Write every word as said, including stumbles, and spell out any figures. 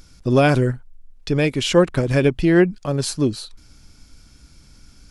The latter, to make a shortcut, had appeared on a sluice.